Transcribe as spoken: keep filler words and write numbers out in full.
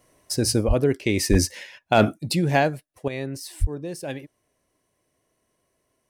of other cases. Um, do you have plans for this? I mean,